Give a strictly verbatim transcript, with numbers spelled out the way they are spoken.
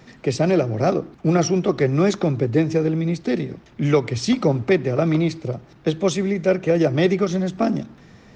que se han elaborado. Un asunto que no es competencia del Ministerio. Lo que sí compete a la ministra es posibilitar que haya médicos en España